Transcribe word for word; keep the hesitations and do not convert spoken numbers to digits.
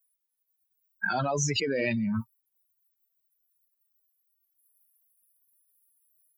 انا قصدي كده يعني.